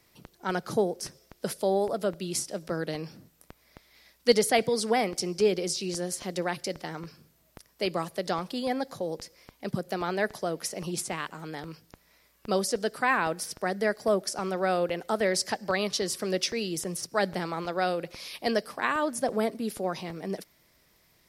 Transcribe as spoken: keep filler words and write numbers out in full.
on a colt, the foal of a beast of burden. The disciples went and did as Jesus had directed them. They brought the donkey and the colt and put them on their cloaks, and he sat on them. Most of the crowd spread their cloaks on the road, and others cut branches from the trees and spread them on the road. And the crowds that went before him and the